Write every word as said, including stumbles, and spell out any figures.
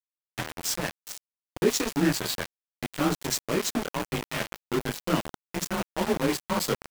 This is necessary because displacement of the air through the film is not always possible.